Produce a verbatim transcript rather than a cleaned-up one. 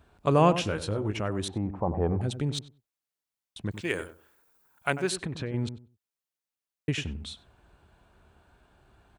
A large letter which I received from him has been clear, and this contains conditions.